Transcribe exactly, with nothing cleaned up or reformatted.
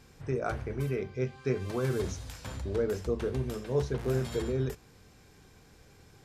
a que mire, este jueves, jueves dos de junio, no se pueden perder